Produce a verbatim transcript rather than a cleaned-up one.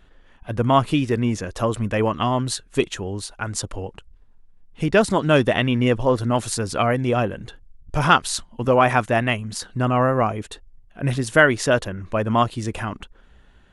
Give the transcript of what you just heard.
and the Marquis de Niza tells me they want arms, victuals, and support. He does not know that any Neapolitan officers are in the island. Perhaps, although I have their names, none are arrived, and it is very certain, by the Marquis's account,